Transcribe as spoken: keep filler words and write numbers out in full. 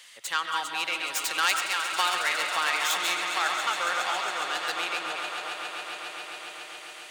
The town hall meeting is tonight moderated by Shameen Clark Hubbard, Alderwoman. The meeting will